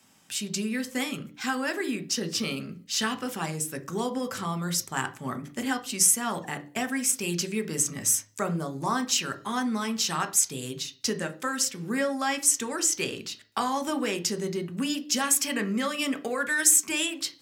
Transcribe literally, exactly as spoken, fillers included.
you do your thing, however you cha-ching. Shopify is the global commerce platform that helps you sell at every stage of your business. From the launch your online shop stage to the first real-life store stage, all the way to the did we just hit a million orders stage.